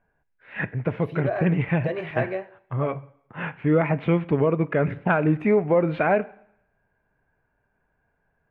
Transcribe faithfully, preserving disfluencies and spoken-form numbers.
انت في بقى فكرتني. تاني حاجة. اه، اه. في واحد شفته برضو كان على اليوتيوب برضو، مش عارف